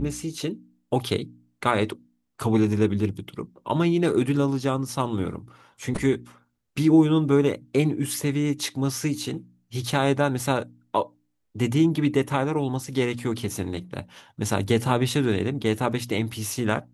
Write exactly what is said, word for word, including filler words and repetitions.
etmesi için okey, gayet kabul edilebilir bir durum. Ama yine ödül alacağını sanmıyorum. Çünkü bir oyunun böyle en üst seviyeye çıkması için hikayeden mesela a- dediğin gibi detaylar olması gerekiyor kesinlikle. Mesela G T A beşe dönelim. G T A beşte N P C'ler